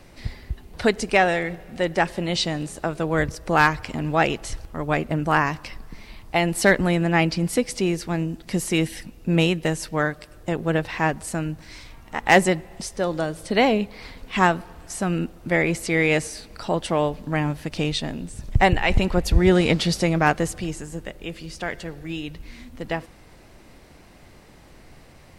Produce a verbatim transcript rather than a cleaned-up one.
put together the definitions of the words black and white, or white and black. And certainly in the nineteen sixties, when Kossuth made this work, it would have had some, as it still does today, have some very serious cultural ramifications. And I think what's really interesting about this piece is that if you start to read the def-